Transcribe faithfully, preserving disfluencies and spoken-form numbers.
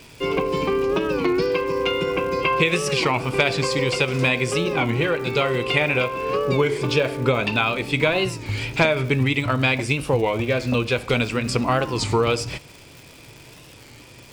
Hey, this is Kishron from Fashion Studio seven Magazine. I'm here at the Dario Canada with Jeff Gunn. Now, if you guys have been reading our magazine for a while, you guys know Jeff Gunn has written some articles for us.